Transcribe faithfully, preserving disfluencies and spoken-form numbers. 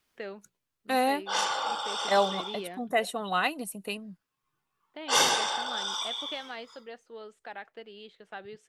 Então, não é. sei, não sei se é, um, é tipo um teste online, assim, tem... Tem, tem teste online. É porque é mais sobre as suas características, sabe?